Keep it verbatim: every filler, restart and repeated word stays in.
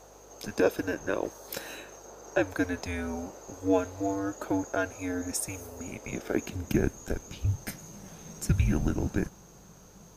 a definite no. I'm gonna do one more coat on here to see maybe if I can get that pink to be a little bit